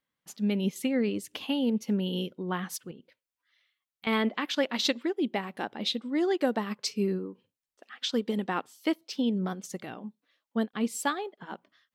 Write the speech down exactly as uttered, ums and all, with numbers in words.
mini series came to me last week. And actually, I should really back up. I should really go back to, it's actually been about fifteen months ago when I signed up